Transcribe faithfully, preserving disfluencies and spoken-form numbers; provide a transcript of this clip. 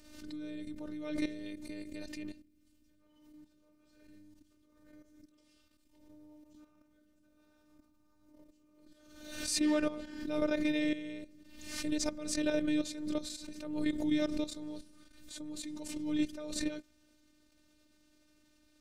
del equipo rival que, que, que las tiene. Sí, bueno, la verdad que en esa parcela de mediocentros estamos bien cubiertos, somos, somos cinco futbolistas, o sea